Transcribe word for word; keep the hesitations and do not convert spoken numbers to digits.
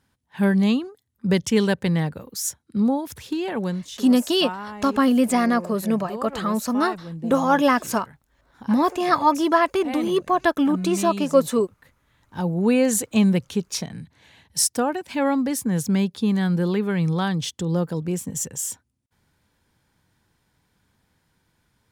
Her name, Betilda Penagos, moved here when she was किनकि तपाईले जान खोज्नु भएको ठाउँसँग डर लाग्छ। म त्यहाँ अघिबाटै दुई पटक लुटिसकेको छु। A whiz in the kitchen, started her own business making and delivering lunch to local businesses.